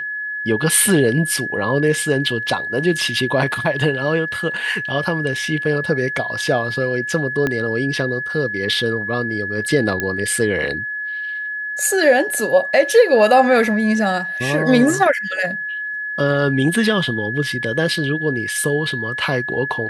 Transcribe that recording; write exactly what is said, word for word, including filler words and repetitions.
有个四人组，然后那四人组长得就奇奇怪怪的，然后又特，然后他们的戏份又特别搞笑，所以我这么多年了，我印象都特别深。我不知道你有没有见到过那四个人。四人组，哎，这个我倒没有什么印象啊，是名字哦，叫什么嘞？呃，名字叫什么我不记得，但是如果你搜什么泰国恐